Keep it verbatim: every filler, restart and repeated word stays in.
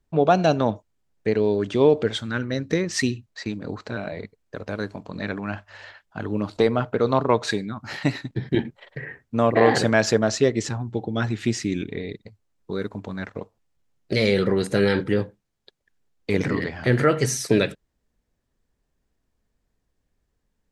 Como banda no, pero yo personalmente sí, sí, me gusta eh, tratar de componer algunas, algunos temas, pero no rock, sí, ¿no? No rock, se Claro, me, se me hacía quizás un poco más difícil eh, poder componer rock. el rock es tan amplio. El rock, El, ajá. el rock es una